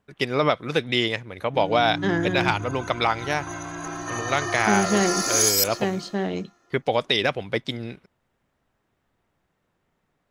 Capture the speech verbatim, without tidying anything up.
กินแล้วแบบรู้สึกดีไงเหมือนเขาบอกว่าอ่เป็นอาหาราบำรุงกำลังใช่ปะบำรุงร่างกายใช่ใช่เออแล้วผใช่มใช่คือปกติถ้าผมไปกิน